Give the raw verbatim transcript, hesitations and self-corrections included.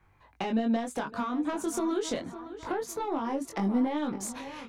M M S dot com has a solution. Personalized M and M's.